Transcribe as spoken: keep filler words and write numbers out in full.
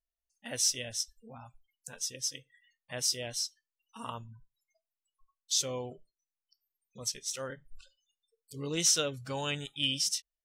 S C S. Wow, not C S C. S C S. Um, so let's get started. The release of Going East